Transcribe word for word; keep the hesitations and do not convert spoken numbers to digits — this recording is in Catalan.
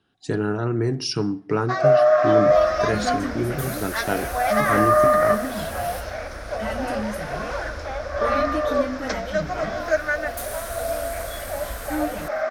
Generalment són plantes d'un a tres centímetres d'alçada, ramificades.